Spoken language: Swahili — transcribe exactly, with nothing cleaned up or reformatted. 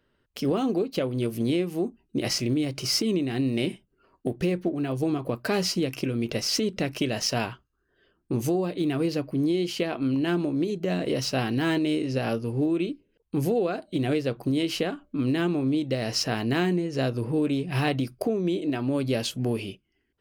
Kiwango cha unyevunyevu ni asilimia tisini na nne. Upepo unavuma kwa kasi ya kilomita sita kila saa. Mvua inaweza kunyesha mnamo mida ya saa nane za adhuhuri. Mvua inaweza kunyesha mnamo mida ya saa nane za adhuhuri hadi kumi na moja asubuhi.